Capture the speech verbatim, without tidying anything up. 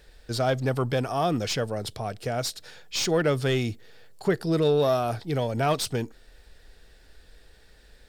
As I've never been on the Chevrons podcast, short of a quick little, uh, you know, announcement.